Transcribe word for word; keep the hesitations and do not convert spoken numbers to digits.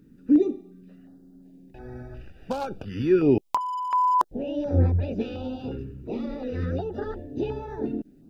You... Fuck you. We represent the Lollipop Guild.